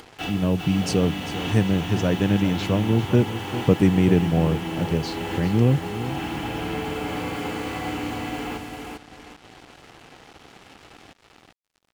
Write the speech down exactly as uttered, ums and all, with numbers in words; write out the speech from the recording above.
you know, beats of him and his identity and struggle with it, but they made it more, I guess, granular.